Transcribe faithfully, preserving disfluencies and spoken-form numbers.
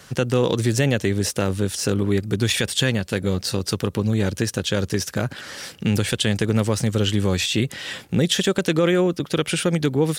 do odwiedzenia tej wystawy w celu jakby doświadczenia tego, co, co proponuje artysta czy artystka, doświadczenia tego na własnej wrażliwości. No i trzecią kategorią, która przyszła mi do głowy